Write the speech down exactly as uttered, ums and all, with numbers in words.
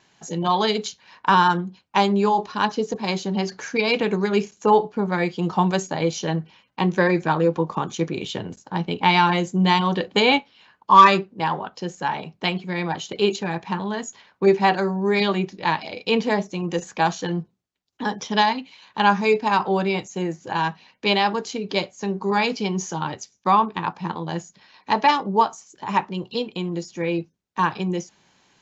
and knowledge, um, and your participation has created a really thought-provoking conversation and very valuable contributions. I think A I has nailed it there. I now want to say thank you very much to each of our panelists. We've had a really uh, interesting discussion uh, today, and I hope our audience has uh, been able to get some great insights from our panelists about what's happening in industry uh, in this